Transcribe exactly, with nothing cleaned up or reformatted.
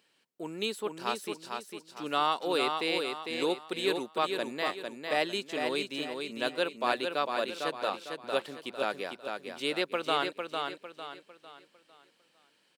उन्नीस सौ ठासी चुनाव होए ते लोकप्रिय रूपा कन्नै पहली चनोई दी नगर पालिका परिषद दा गठन किया गया, जेदे प्रधान